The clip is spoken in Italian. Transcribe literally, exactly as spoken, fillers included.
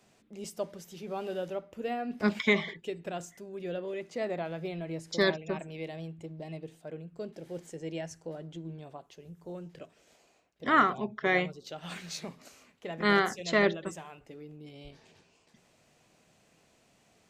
li sto posticipando da troppo tempo, Ok, perché tra studio, lavoro, eccetera, alla fine non riesco mai a certo. allenarmi veramente bene per fare un incontro. Forse se riesco a giugno faccio l'incontro, però Ah, vediamo, ok. vediamo se ce la faccio, che la Ah, preparazione è bella certo. pesante, quindi